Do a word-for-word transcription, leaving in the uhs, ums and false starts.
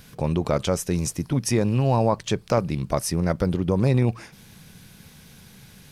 conduc această instituție nu au acceptat din pasiunea pentru domeniu